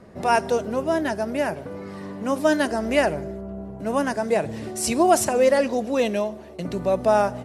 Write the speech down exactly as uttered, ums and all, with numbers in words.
Pato, no van a cambiar, no van a cambiar, no van a cambiar. Si vos vas a ver algo bueno en tu papá,